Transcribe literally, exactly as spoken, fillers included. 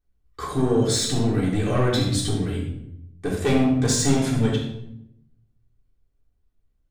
core story, the origin story, the thing, the scene from which